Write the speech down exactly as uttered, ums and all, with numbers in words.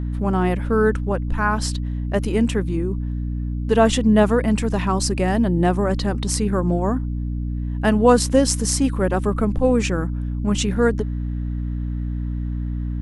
when I had heard what passed at the interview, that I should never enter the house again and never attempt to see her more? And was this the secret of her composure when she heard the